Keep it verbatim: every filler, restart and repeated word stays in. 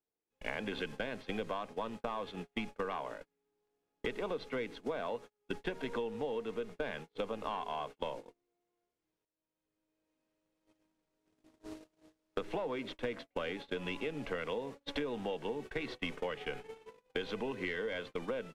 and is advancing about one thousand feet per hour. It illustrates well the typical mode of advance of an A A flow. The flowage takes place in the internal, still mobile, pasty portion, visible here as the red